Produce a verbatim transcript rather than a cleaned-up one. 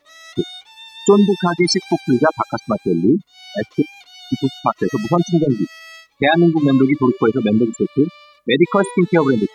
쫀득하게 씻고 풀자 닭가슴살 젤리, 에스트 기프트파크에서 무선 충전기, 대한민국 면도기 도르코에서 면도기 세트, 메디컬 스킨케어 브랜드